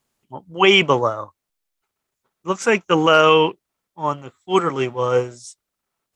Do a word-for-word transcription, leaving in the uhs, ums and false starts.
way below. Looks like the low on the quarterly was